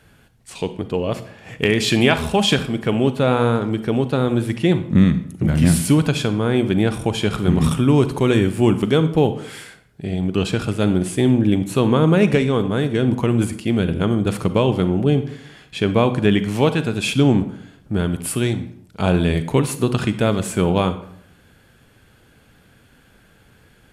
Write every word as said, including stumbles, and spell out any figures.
צחוק מטורף, שנהיה חושך מכמות, ה, מכמות המזיקים. Mm, הם כיסו את השמיים ונהיה חושך ומחלו את כל היבול, וגם פה מדרשי חז"ל מנסים למצוא מה, מה ההיגיון, מה ההיגיון בכל המזיקים האלה, למה הם דווקא באו, והם אומרים שהם באו כדי לגבות את התשלום מהמצרים על כל שדות החיטה והשעורה,